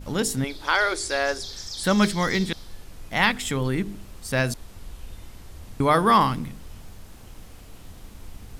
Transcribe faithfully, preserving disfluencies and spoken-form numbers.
listening, Pyro says, so much more interesting. Actually says, you are wrong.